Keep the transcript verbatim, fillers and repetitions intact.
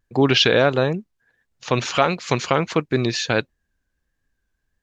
mongolische Airline. Von Frank, von Frankfurt bin ich halt